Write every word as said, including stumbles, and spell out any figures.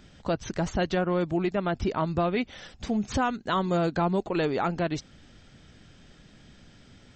ვთქვათ, გასაჯაროებული და მათი ამბავი, თუმცა ამ გამოკვლევი ანგარიშ